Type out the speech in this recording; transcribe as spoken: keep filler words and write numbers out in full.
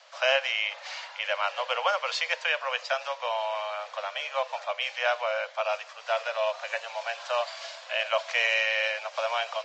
Y, y demás, ¿no? Pero bueno, pero sí que estoy aprovechando con, con amigos, con familia, pues para disfrutar de los pequeños momentos en los que nos podemos encontrar.